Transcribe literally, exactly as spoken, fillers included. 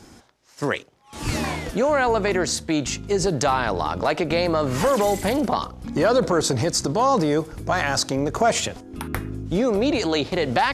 Three. Your elevator speech is a dialogue, like a game of verbal ping pong. The other person hits the ball to you by asking the question. You immediately hit it back